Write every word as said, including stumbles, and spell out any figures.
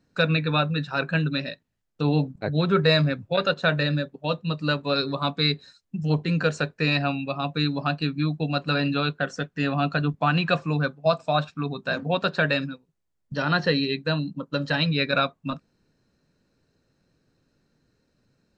करने के बाद में झारखंड में है। तो वो वो जो डैम है बहुत अच्छा डैम है, बहुत मतलब वहां पे बोटिंग कर सकते हैं हम, वहां पे वहां के व्यू को मतलब एंजॉय कर सकते हैं। वहां का जो पानी का फ्लो है बहुत फास्ट फ्लो होता है, बहुत अच्छा डैम है वो। जाना चाहिए एकदम, मतलब जाएंगे अगर आप।